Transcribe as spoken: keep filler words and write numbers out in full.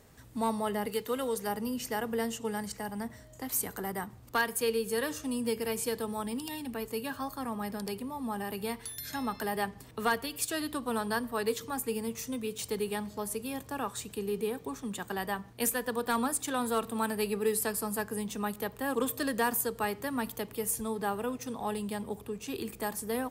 muammolarga to'la o'zlarining ishlari bilan shug'ullanishlarini tavsiya qiladi. Partiya lideri shuningdek Rossiya tomonining ayni paytdagi xalqaro maydondagi muammolariga shama qiladi va tekis joyda to'polondan foyda chiqmasligini tushunib yetishdi degan xulosaga ertaroq shekilli deya qo'shimcha qiladi. Eslatib o'tamiz, Chilonzor tumanidagi bir yuz sakson sakkizinchi maktabda rus tili darsi payti maktabga sinov davri uchun olingan o'qituvchi ilk darsidayoq